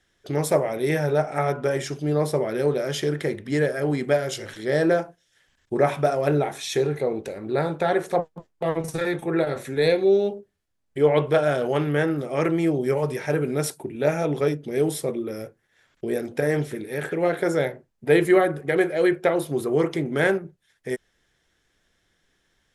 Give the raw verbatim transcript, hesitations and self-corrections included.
اتنصب عليها، لا قعد بقى يشوف مين نصب عليها، ولقاه شركة كبيرة قوي بقى شغالة، وراح بقى ولع في الشركة وانتقم لها. انت عارف طبعا زي كل افلامه، يقعد بقى وان مان ارمي ويقعد يحارب الناس كلها لغاية ما يوصل ل- وينتقم في الاخر وهكذا يعني. ده في واحد جامد قوي بتاعه اسمه ذا وركينج مان.